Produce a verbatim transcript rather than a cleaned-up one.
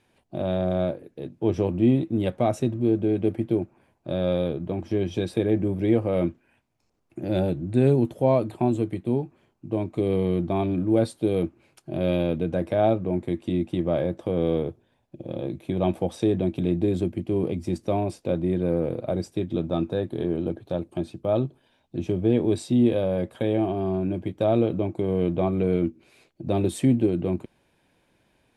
Euh, Aujourd'hui, il n'y a pas assez de- de- d'hôpitaux. Euh, donc, je- j'essaierai d'ouvrir euh, euh, deux ou trois grands hôpitaux, donc euh, dans l'ouest euh, de Dakar, donc euh, qui, qui va être euh, euh, qui va renforcer donc les deux hôpitaux existants, c'est-à-dire euh, Aristide Le Dantec et l'hôpital principal. Je vais aussi euh, créer un hôpital donc euh, dans le dans le sud, donc